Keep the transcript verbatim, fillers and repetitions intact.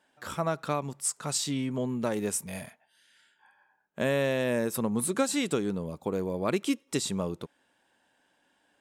なかなか難しい問題ですね。えー、その難しいというのはこれは割り切ってしまうと